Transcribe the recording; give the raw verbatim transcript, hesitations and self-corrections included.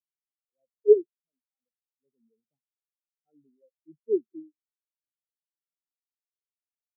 要对抗他的那个魔杖，他领了一对兵，